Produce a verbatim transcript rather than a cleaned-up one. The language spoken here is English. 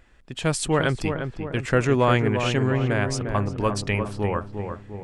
The chests were empty, their treasure lying in a shimmering mass upon the blood-stained floor.